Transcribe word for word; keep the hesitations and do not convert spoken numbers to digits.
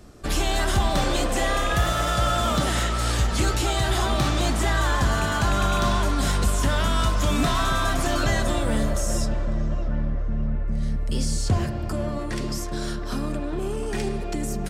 These shackles holding me in this